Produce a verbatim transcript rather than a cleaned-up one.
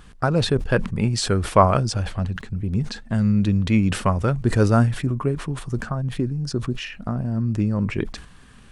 I let her pet me so far as I find it convenient, and indeed farther, because I feel grateful for the kind feelings of which I am the object.